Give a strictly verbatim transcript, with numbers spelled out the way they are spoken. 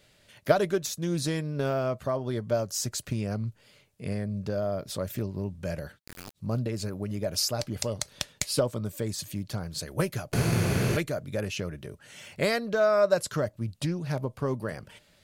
Got a good snooze in uh, probably about six p.m., and uh, so I feel a little better. Mondays are when you got to slap yourself in the face a few times, say, wake up, wake up, you got a show to do. And uh, that's correct. We do have a program.